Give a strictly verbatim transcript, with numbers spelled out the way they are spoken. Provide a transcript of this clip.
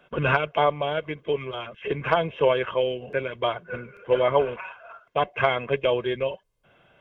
ปัญหาตามมาเป็นต้นว่าเส้นทางซอยเขาแต่ละบาทนั้นเพราะว่าเฮาตัดทางเขาเจ้าเด้เนาะ